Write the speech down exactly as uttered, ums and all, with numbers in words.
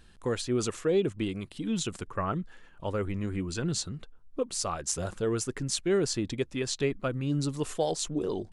Of course, he was afraid of being accused of the crime, although he knew he was innocent. But besides that, there was the conspiracy to get the estate by means of the false will.